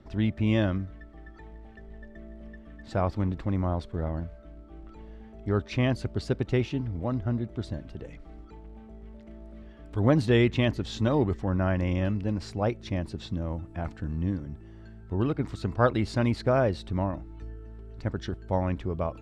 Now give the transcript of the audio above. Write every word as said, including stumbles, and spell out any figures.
three P M South wind to twenty miles per hour. Your chance of precipitation, one hundred percent today. For Wednesday, chance of snow before nine A M, then a slight chance of snow after noon. But we're looking for some partly sunny skies tomorrow. Temperature falling to about